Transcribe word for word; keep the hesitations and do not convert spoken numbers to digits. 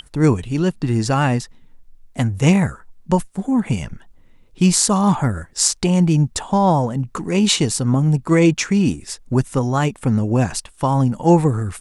Through it he lifted his eyes, and there, before him, he saw her standing tall and gracious among the gray trees, with the light from the west falling over her